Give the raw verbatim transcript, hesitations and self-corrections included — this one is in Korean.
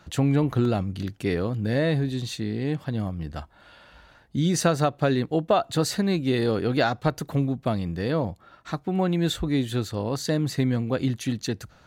종종 글 남길게요. 네, 효진씨 환영합니다. 이사사팔 님, 오빠 저 새내기예요. 여기 아파트 공부방인데요. 학부모님이 소개해 주셔서 쌤 세 명과 일주일째 듣고